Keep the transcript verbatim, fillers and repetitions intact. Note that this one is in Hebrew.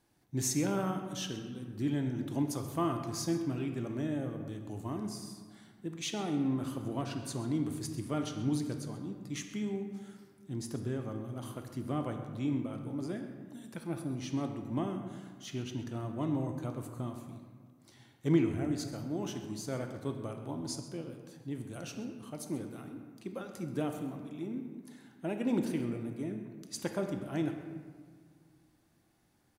נסיעה של דילן לדרום צרפת, לסנט מארי דה לה מר בפרובנס, בפגישה עם חבורה של צוענים בפסטיבל של מוזיקה צוענית, השפיעו, מסתבר, על מהלך הכתיבה והעיבודים באלבום הזה. תכף אנחנו נשמע דוגמה, שיר שנקרא One More Cup of Coffee. אמילו האריס, כאמור, שגויסה להקלטות באלבום, מספרת: נפגשנו, לחצנו ידיים, קיבלתי דף עם המילים, הנגנים התחילו לנגן, הסתכלתי בעין